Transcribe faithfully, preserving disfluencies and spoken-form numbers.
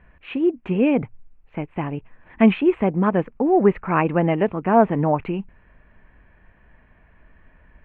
"She did," said Sally, "and she said mothers always cried when their little girls are naughty."